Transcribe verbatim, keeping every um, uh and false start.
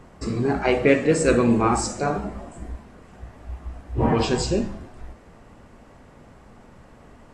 এখানে IP address এবং মাসটা বসেছে।